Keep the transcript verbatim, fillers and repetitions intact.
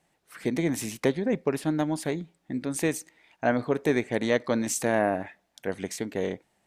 gente que necesita ayuda y por eso andamos ahí. Entonces, a lo mejor te dejaría con esta reflexión que